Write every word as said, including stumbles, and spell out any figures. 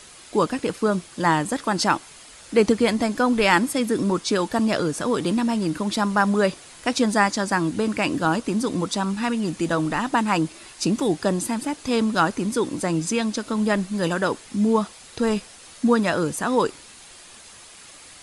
của các địa phương là rất quan trọng. Để thực hiện thành công đề án xây dựng một triệu căn nhà ở xã hội đến năm hai nghìn không trăm ba mươi, các chuyên gia cho rằng bên cạnh gói tín dụng một trăm hai mươi nghìn tỷ đồng đã ban hành, Chính phủ cần xem xét thêm gói tín dụng dành riêng cho công nhân, người lao động mua, thuê, mua nhà ở xã hội.